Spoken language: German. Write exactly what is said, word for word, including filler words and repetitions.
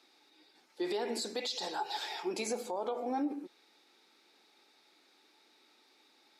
Wir werden zu Bittstellern und diese Forderungen